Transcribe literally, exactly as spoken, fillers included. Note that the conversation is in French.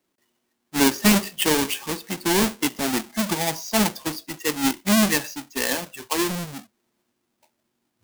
Le Saint George's Hospital est un des plus grands centres hospitaliers universitaires du Royaume-Uni.